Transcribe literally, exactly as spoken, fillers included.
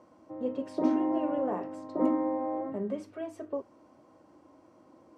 yet extremely relaxed, and this principle